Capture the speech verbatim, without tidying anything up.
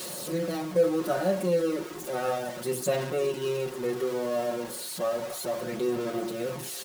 ये टाइम पे वो था ना कि जिस टाइम पे ये प्लेटो और सॉक्रेटिस होना चाहिए